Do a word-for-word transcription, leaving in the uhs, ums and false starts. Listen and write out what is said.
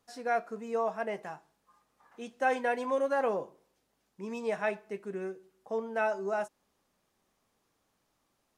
私が首をはねた。一体何者だろう。耳に入ってくるこんな噂。